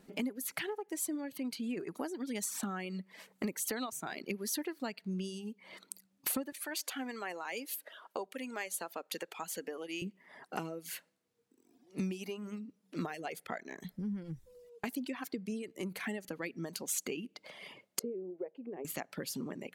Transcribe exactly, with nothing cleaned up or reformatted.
And it was kind of like the similar thing to you. It wasn't really a sign, an external sign. It was sort of like me, for the first time in my life, opening myself up to the possibility of meeting my life partner. Mm-hmm. I think you have to be in kind of the right mental state to recognize that person when they